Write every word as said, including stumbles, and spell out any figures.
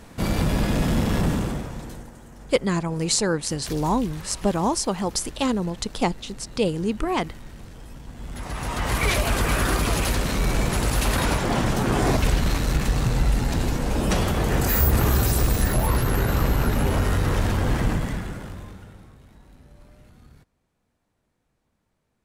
It not only serves as lungs, but also helps the animal to catch its daily bread.